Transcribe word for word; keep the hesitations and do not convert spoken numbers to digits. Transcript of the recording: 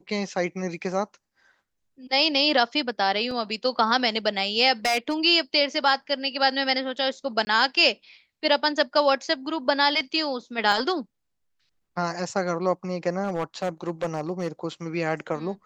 के इस आइटनरी के साथ? नहीं नहीं, रफ ही बता रही हूँ, अभी तो कहाँ मैंने बनाई है। अब बैठूंगी अब तेरे से बात करने के बाद में, मैंने सोचा इसको बना के फिर अपन सबका व्हाट्सएप ग्रुप बना लेती हूँ, उसमें डाल दूं। हाँ ऐसा कर लो, अपनी एक है ना व्हाट्सएप ग्रुप बना लो, मेरे को उसमें भी ऐड कर हम्म। लो।